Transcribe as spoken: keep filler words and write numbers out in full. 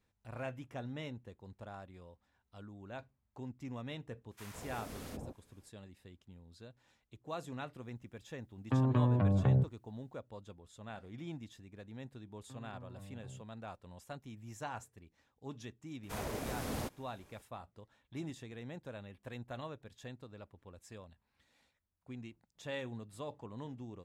radicalmente contrario a Lula, continuamente potenziato da questa costruzione di fake news, e quasi un altro venti per cento, un diciannove per cento che comunque appoggia Bolsonaro. L'indice di gradimento di Bolsonaro alla fine del suo mandato, nonostante i disastri oggettivi, materiali, attuali che ha fatto, l'indice di gradimento era nel trentanove per cento della popolazione. Quindi c'è uno zoccolo non duro